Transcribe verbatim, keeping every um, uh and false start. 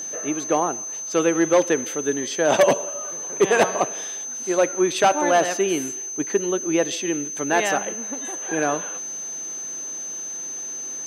He was gone. So they rebuilt him for the new show. you know? You're like, we shot Poor the last lips. scene. We couldn't look, we had to shoot him from that yeah. side, you know?